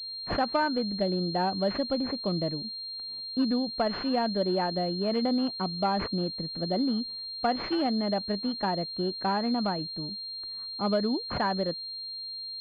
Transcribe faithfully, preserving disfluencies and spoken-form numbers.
ಸಫಾವಿದ್ಗಳಿಂದ ವಶಪಡಿಸಿಕೊಂಡರು. ಇದು ಪರ್ಷಿಯಾ ದೊರೆಯಾದ ಎರಡನೇ ಅಬ್ಬಾಸ್ ನೇತೃತ್ವದಲ್ಲಿ ಪರ್ಷಿಯನ್ನರ ಪ್ರತೀಕಾರಕ್ಕೆ ಕಾರಣವಾಯಿತು. ಅವರು ಸಾವಿರದ